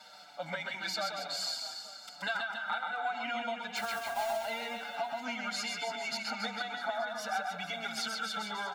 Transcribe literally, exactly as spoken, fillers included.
of making disciples. Now, I don't know what you know about the church all in. Hopefully you received one of these commitment cards at the beginning of the service when you were